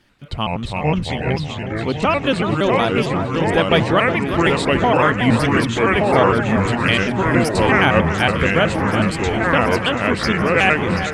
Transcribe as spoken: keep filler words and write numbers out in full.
Tom's Haunting. What Tom doesn't realize is that by driving Craig's car using his credit card and his tab at the restaurant, that was unforeseen baggage